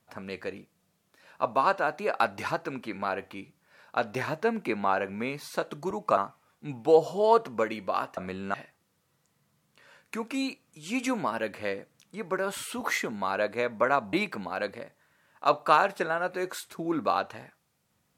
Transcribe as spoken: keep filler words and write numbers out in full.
ہم نے کری۔ اب بات آتی ہے ادھیاتم کے مارگ کی۔ ادھیاتم کے مارگ میں ستگرو کا بہت بڑی بات ملنا ہے، کیونکہ یہ جو مارگ ہے یہ بڑا سوکشم مارگ ہے، بڑا باریک مارگ ہے۔ اب کار چلانا تو ایک ستھول بات ہے،